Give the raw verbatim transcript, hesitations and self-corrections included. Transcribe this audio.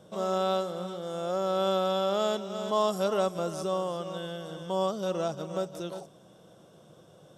ماه رمضان ماه رحمت